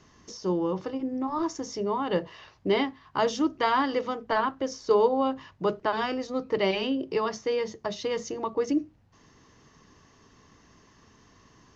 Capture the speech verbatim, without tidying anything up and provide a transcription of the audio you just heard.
pessoa. Eu falei, nossa senhora, né? Ajudar, levantar a pessoa, botar eles no trem. Eu achei, achei assim uma coisa incrível.